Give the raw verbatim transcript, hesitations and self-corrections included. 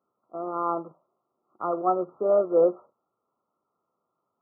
and I want to share this